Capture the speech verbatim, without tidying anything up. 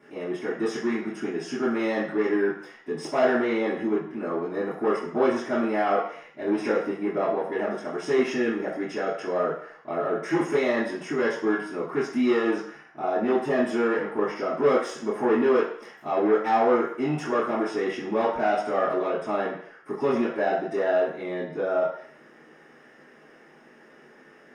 and we started disagreeing between the Superman greater than Spider-Man, and who would, you know, and then of course The Boys is coming out, and then we started thinking about, well, if we're going to have this conversation, we have to reach out to our, our, our true fans and true experts, you know, Chris Diaz, uh, Neil Tenzer, and of course John Brooks. And before we knew it, uh, we were an hour into our conversation, well past our allotted time for closing up Bad the Dad, and uh,